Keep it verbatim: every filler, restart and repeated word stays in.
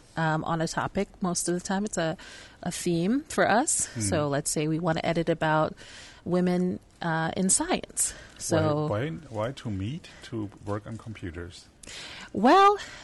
um, on a topic. Most of the time it's a, a theme for us. Mm. So let's say we want to edit about women uh, in science. So why, why, why to meet to work on computers? Well,